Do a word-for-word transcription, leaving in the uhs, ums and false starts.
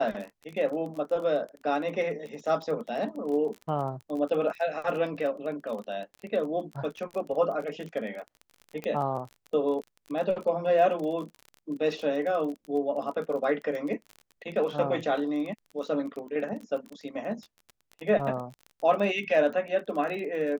है, ठीक है? वो मतलब गाने के हिसाब से होता है, वो हाँ, मतलब हर हर रंग के रंग का होता है, ठीक है? वो हाँ, बच्चों को बहुत आकर्षित करेगा, ठीक है? हाँ, तो मैं तो कहूँगा यार वो बेस्ट रहेगा, वो वहाँ पे प्रोवाइड करेंगे, ठीक है? उसका कोई हाँ, चार्ज नहीं है, वो सब इंक्लूडेड है, सब उसी में है, ठीक है? हाँ, और मैं ये कह रहा था कि यार तुम्हारी अ,